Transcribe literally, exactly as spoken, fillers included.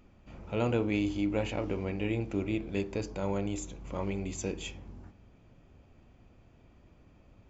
along the way he brushed up the Mandarin to read latest Taiwanese farming research